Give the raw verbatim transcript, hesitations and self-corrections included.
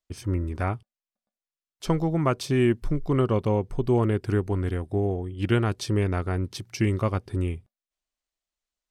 있음입니다. 천국은 마치 품꾼을 얻어 포도원에 들여보내려고 이른 아침에 나간 집주인과 같으니